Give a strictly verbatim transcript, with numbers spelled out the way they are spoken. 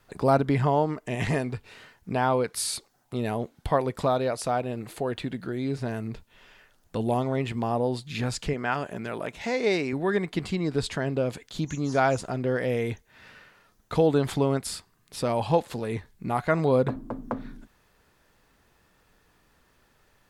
glad to be home. And now it's, you know, partly cloudy outside and forty-two degrees, and the long range models just came out and they're like, hey, we're going to continue this trend of keeping you guys under a cold influence. So hopefully, knock on wood,